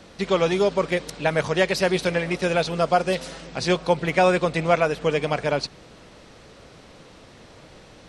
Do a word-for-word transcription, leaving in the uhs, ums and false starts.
Chicos, lo digo porque la mejoría que se ha visto en el inicio de la segunda parte ha sido complicado de continuarla después de que marcara el